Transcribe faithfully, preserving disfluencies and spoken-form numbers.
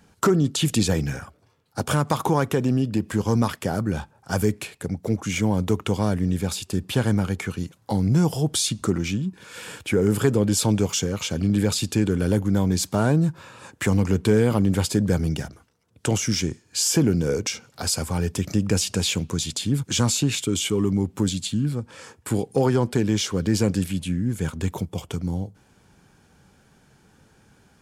cognitive designer. Après un parcours académique des plus remarquables, avec comme conclusion un doctorat à l'université Pierre et Marie Curie en neuropsychologie, tu as œuvré dans des centres de recherche à l'université de La Laguna en Espagne, puis en Angleterre, à l'université de Birmingham. Ton sujet, c'est le nudge, à savoir les techniques d'incitation positive. J'insiste sur le mot positive pour orienter les choix des individus vers des comportements